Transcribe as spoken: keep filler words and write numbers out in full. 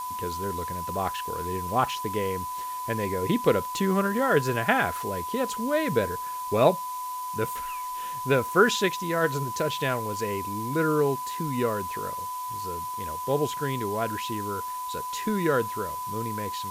because they're looking at the box score. They didn't watch the game, and they go, he put up two hundred yards and a half. Like, yeah, it's way better. Well, the the first sixty yards and the touchdown was a literal two-yard throw. It was a, you know, bubble screen to a wide receiver. It was a two-yard throw. Mooney makes some